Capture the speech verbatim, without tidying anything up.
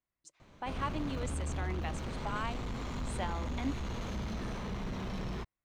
by having you assist our investors buy, sell, and